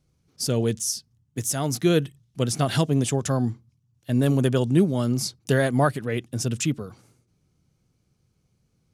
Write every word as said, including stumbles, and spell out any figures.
So it's it sounds good, but it's not helping the short term. And then when they build new ones, they're at market rate instead of cheaper.